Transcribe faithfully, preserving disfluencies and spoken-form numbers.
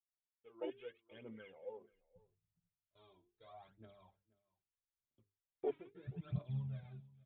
the Regex anime art. Oh God, no, no. The old ass